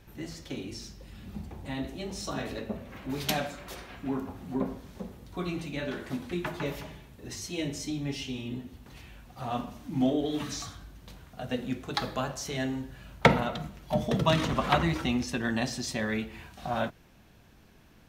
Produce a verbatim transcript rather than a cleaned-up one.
this case, and inside it we have, we're, we're putting together a complete kit, a C N C machine, um, molds uh, that you put the butts in, uh, a whole bunch of other things that are necessary. Uh,